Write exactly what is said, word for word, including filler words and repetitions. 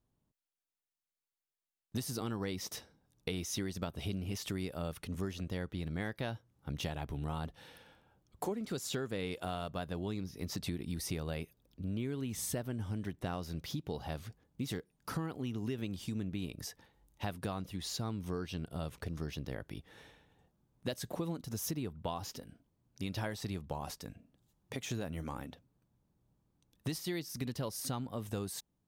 This is Unerased, a series about the hidden history of conversion therapy in America. I'm Jad Abumrad. According to a survey uh, by the Williams Institute at U C L A, nearly seven hundred thousand people have, these are currently living human beings, have gone through some version of conversion therapy. That's equivalent to the city of Boston, the entire city of Boston. Picture that in your mind. This series is going to tell some of those